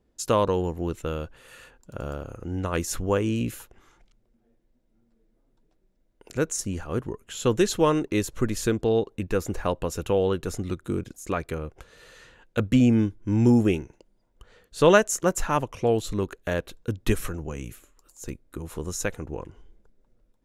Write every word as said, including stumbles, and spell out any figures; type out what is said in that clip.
start over with a, a nice wave. Let's see how it works. So this one is pretty simple. It doesn't help us at all. It doesn't look good. It's like a a beam moving. So let's let's have a closer look at a different wave. Let's say go for the second one.